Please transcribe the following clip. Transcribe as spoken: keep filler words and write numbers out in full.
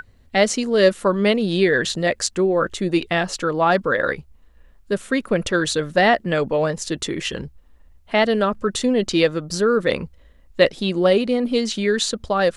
as he lived for many years next door to the Astor Library. The frequenters of that noble institution had an opportunity of observing that he laid in his year's supply of